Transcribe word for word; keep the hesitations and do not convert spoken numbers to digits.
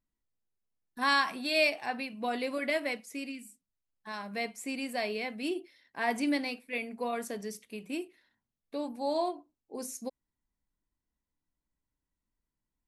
हाँ, ये अभी बॉलीवुड है, वेब सीरीज। हाँ, वेब सीरीज आई है अभी। आज ही मैंने एक फ्रेंड को और सजेस्ट की थी। तो वो उस वो